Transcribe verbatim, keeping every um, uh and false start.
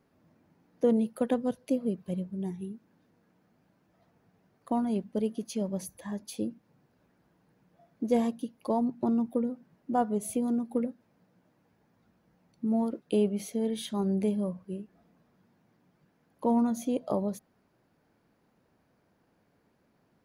ତୋ ନିକଟବର୍ତ୍ତୀ ହୋଇପାରିବୁ ନାହିଁ। କ'ଣ ଏପରି କିଛି ଅବସ୍ଥା ଅଛି ଯାହାକି କମ୍ ଅନୁକୂଳ ବା ବେଶୀ ଅନୁକୂଳ? ମୋର ଏ ବିଷୟରେ ସନ୍ଦେହ ହୁଏ। କୌଣସି ଅବସ୍ଥା